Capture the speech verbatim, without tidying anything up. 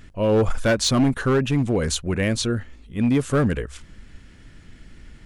Oh, that some encouraging voice would answer in the affirmative.